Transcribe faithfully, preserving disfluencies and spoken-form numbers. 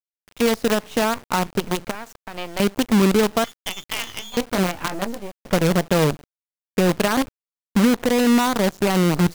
राष्ट्रीय સુરક્ષા, આર્થિક વિકાસ અને નૈતિક મૂલ્યો પર તેમણે આનંદ વ્યક્ત કર્યો હતો. તે ઉપરાંત યુક્રેનમાં રશિયાની